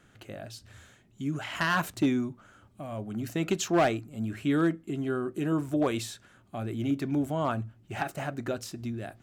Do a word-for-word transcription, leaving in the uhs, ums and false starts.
podcast. You have to, uh, when you think it's right and you hear it in your inner voice uh, that you need to move on, you have to have the guts to do that.